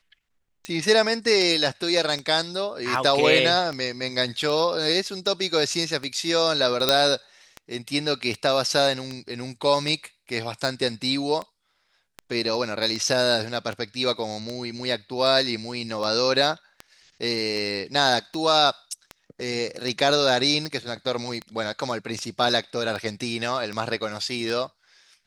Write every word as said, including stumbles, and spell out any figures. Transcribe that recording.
Sinceramente la estoy arrancando y Ah, está ok. buena, me, me enganchó. Es un tópico de ciencia ficción, la verdad entiendo que está basada en un, en un cómic que es bastante antiguo, pero bueno, realizada desde una perspectiva como muy, muy actual y muy innovadora. Eh, nada, actúa eh, Ricardo Darín, que es un actor muy, bueno, es como el principal actor argentino, el más reconocido.